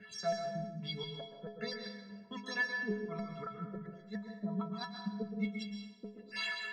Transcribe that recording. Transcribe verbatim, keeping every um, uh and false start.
salvivo per interagire con la natura,